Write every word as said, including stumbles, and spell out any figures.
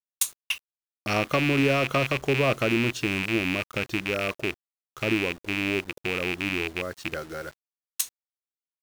Akamuli ak'akakobe akalimu kyenvu mu makkati gaako kali waggulu w'obukoola bubiri obwa kiragala.